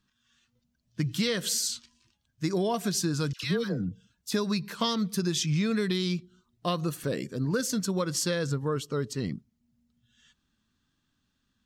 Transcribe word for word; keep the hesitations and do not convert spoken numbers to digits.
The gifts, the offices are given till we come to this unity of the faith. And listen to what it says in verse thirteen.